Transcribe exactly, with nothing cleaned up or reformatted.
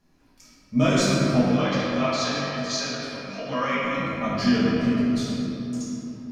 Most of the population of that city is descended from Pomeranian and German peoples.